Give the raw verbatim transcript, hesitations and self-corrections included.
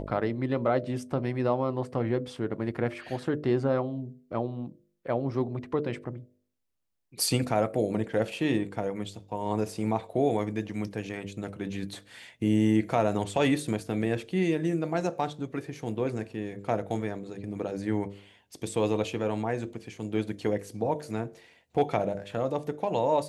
Cara, e me lembrar disso também me dá uma nostalgia absurda. Minecraft com certeza é um, é um, é um jogo muito importante pra mim. Sim, cara, pô, o Minecraft, cara, como a gente tá falando, assim, marcou a vida de muita gente, não acredito. E, cara, não só isso, mas também acho que ali, ainda mais a parte do PlayStation dois, né, que, cara, convenhamos, aqui no Brasil, as pessoas, elas tiveram mais o PlayStation dois do que o Xbox, né? Pô, cara, Shadow of the Colossus,